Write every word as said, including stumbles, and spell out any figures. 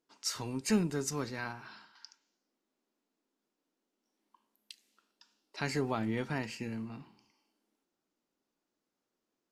从政的作家，他是婉约派诗人吗？